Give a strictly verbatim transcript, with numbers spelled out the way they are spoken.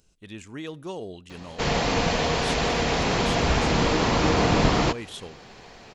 It is real gold, you know. Wait, so